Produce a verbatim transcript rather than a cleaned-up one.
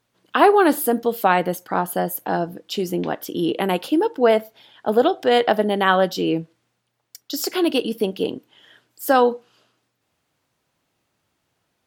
I want to simplify this process of choosing what to eat. And I came up with a little bit of an analogy just to kind of get you thinking. So